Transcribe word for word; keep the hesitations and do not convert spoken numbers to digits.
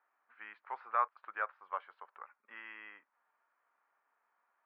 ви с какво създават студията с вашия софтуер. И